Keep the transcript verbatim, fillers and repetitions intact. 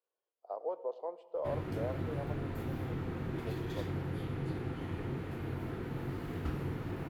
Агууд болгоомжтой орон байгалийн ямар